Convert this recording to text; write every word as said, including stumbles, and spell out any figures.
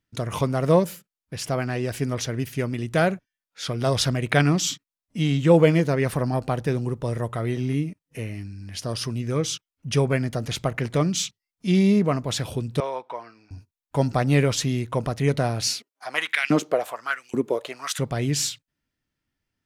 Torrejón de Ardoz, estaban ahí haciendo el servicio militar, soldados americanos, y Joe Bennett había formado parte de un grupo de rockabilly en Estados Unidos, Joe Bennett and the Sparkletons, y bueno, pues se juntó con compañeros y compatriotas americanos para formar un grupo aquí en nuestro país